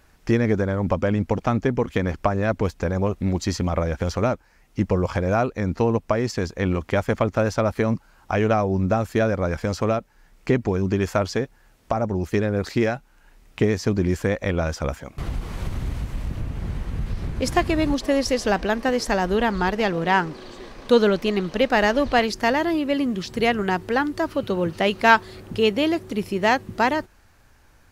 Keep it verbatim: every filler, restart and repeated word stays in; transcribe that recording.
tiene que tener un papel importante porque en España pues tenemos muchísima radiación solar y por lo general en todos los países en los que hace falta desalación hay una abundancia de radiación solar que puede utilizarse para producir energía que se utilice en la desalación. Esta que ven ustedes es la planta desaladora Mar de Alborán. Todo lo tienen preparado para instalar a nivel industrial una planta fotovoltaica que dé electricidad para